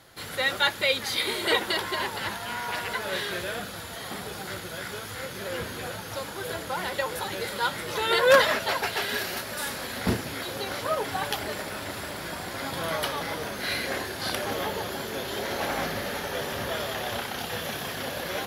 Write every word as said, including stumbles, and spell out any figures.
C'est un backstage. Ils sont trop sympas, là, j'ai l'impression des stars.